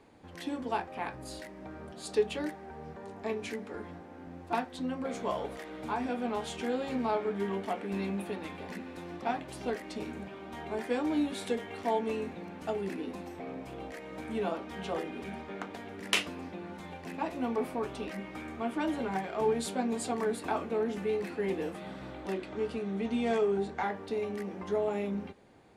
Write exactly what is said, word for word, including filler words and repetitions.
Two black cats, Stitcher and Trooper. Fact number twelve. I have an Australian Labradoodle puppy named Finnegan. Fact thirteen. My family used to call me Ellie. You know, Jelly Bean. Fact number fourteen. My friends and I always spend the summers outdoors being creative, like making videos, acting, drawing.